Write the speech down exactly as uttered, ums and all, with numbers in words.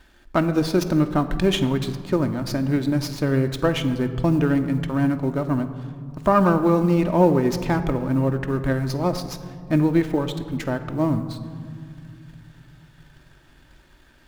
Under the system of competition which is killing us, and whose necessary expression is a plundering and tyrannical government, the farmer will need always capital in order to repair his losses, and will be forced to contract loans.